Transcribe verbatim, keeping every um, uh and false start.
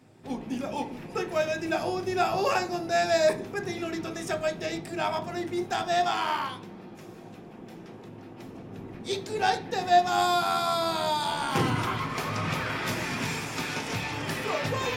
오 니라 오 내 거야 니라 오 니라 오 한 건데 왜 내 이론이 또 내 샤와이 때いくらはこれみんなめばいくら言ってめば